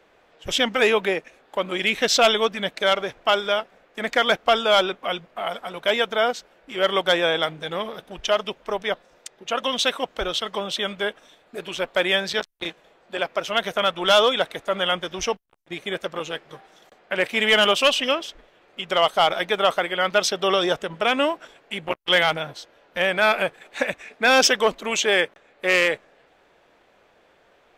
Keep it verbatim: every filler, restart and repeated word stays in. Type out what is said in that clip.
Yo siempre digo que cuando diriges algo tienes que dar de espalda, tienes que dar la espalda al, al, a, a lo que hay atrás y ver lo que hay adelante, ¿no? Escuchar tus propias, escuchar consejos, pero ser consciente de tus experiencias y de las personas que están a tu lado y las que están delante tuyo para dirigir este proyecto. Elegir bien a los socios y trabajar. Hay que trabajar, hay que levantarse todos los días temprano y ponerle ganas. Eh, nada, eh, nada se construye... Eh,